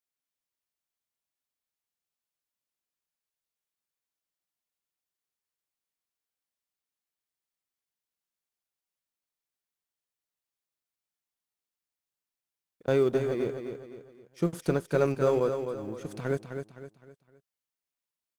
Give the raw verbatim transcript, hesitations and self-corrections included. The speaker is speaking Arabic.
ايوه دي حقيقة. شفت انا الكلام دوت وشفت حاجات.